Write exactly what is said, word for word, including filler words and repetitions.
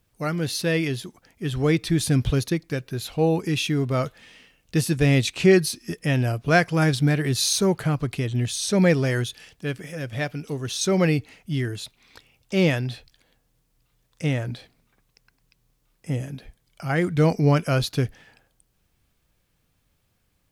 what I must say is is way too simplistic, that this whole issue about disadvantaged kids and uh, Black Lives Matter is so complicated, and there's so many layers that have, have happened over so many years. And, and, and I don't want us to